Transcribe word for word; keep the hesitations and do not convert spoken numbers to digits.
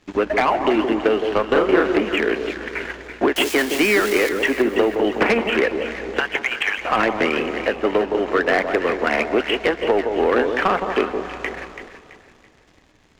without losing those familiar features which endear it to the local patriot. Such features, I mean, as the local vernacular language and folklore and costumes.